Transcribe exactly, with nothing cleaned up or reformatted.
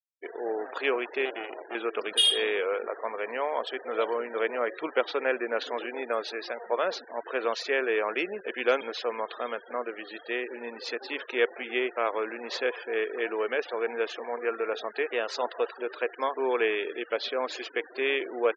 aux priorités les, les autorités. C'est euh, la grande réunion. Ensuite, nous avons eu une réunion avec tout le personnel des Nations Unies dans ces cinq provinces, en présentiel et en ligne. Et puis là, nous sommes en train maintenant de visiter une initiative qui est appuyée par l'UNICEF et, et l'O M S, l'Organisation mondiale de la santé, et un centre de traitement pour les, les patients suspectés ou atteints